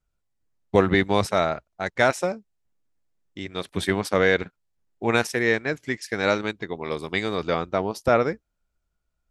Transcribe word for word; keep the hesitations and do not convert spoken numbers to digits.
Volvimos a, a casa y nos pusimos a ver una serie de Netflix. Generalmente, como los domingos nos levantamos tarde,